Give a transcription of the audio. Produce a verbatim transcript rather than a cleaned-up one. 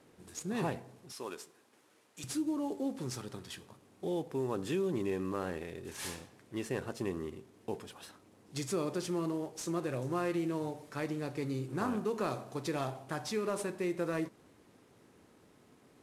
ですね。はい、そうです。いつ頃オープンされたんでしょうか？オープンはじゅうにねんまえですね。にせんはちねんにオープンしました。実は私もあの須磨寺お参りの帰りがけに何度かこちら立ち寄らせていただいて、